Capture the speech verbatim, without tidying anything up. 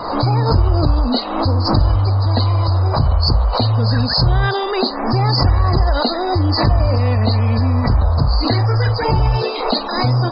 Cause inside of me, yes, I am.